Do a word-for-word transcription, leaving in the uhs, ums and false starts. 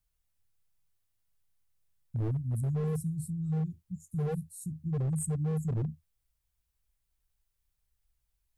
Tamam. O zaman ben sana şimdi abi üç tane şıklı böyle sorular sorayım.